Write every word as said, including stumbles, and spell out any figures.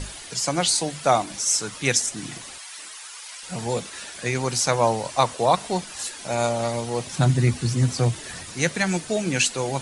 персонаж Султан с перстнями. Вот. Его рисовал Аку-Аку, вот, Андрей Кузнецов. Я прямо помню, что он